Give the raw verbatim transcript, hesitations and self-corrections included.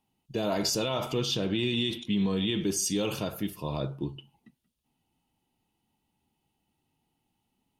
در اکثر افراد شبیه یک بیماری بسیار خفیف خواهد بود.